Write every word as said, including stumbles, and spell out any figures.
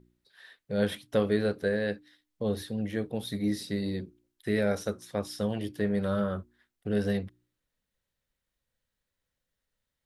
Eu acho que talvez até, pô, se um dia eu conseguisse ter a satisfação de terminar, por exemplo,